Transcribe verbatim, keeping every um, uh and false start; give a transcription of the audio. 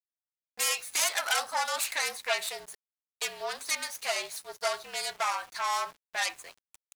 The extent of O'Connell's transgressions in one student's case was documented by Time magazine.